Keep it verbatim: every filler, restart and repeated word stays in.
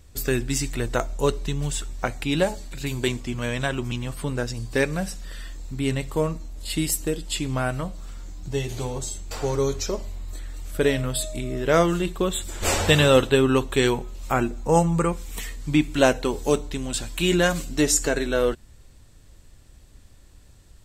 Esta es bicicleta Optimus Aquila, rin veintinueve en aluminio, fundas internas. Viene con chister Shimano de dos por ocho, frenos hidráulicos, tenedor de bloqueo al hombro, biplato Optimus Aquila, descarrilador